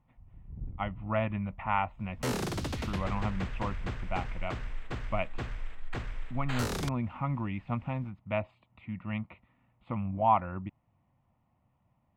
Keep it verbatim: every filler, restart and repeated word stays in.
I've read in the past, and I think this is true, I don't have any sources to back it up, but when you're feeling hungry, sometimes it's best to drink some water.